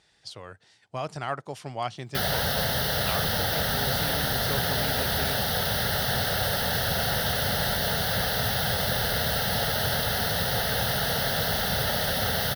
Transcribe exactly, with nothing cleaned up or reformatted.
Or, well, it's an article from Washington Post. An article that we're seeing in the social media feed.